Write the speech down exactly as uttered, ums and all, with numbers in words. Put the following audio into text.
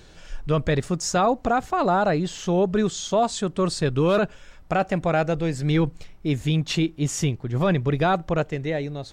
do Ampere Futsal para falar aí sobre o sócio-torcedor para a temporada dois mil e vinte e cinco. Giovanni, obrigado por atender aí o nosso